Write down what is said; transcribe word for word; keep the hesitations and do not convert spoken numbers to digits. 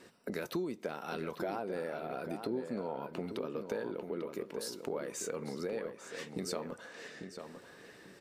gratuita al locale a, di turno, appunto all'hotel o quello che può essere, al museo, insomma.